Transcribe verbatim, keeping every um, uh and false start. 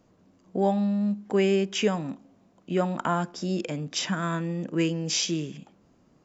Wong Kwei Cheong Yong Ah Kee and Chen Wen Hsi